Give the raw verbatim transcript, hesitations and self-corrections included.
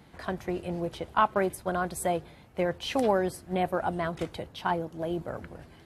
country in which it operates, went on to say their chores never amounted to child labor. We're